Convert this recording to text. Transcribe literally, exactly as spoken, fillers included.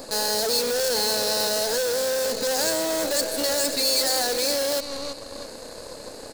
ماء فأنبتنا فيها من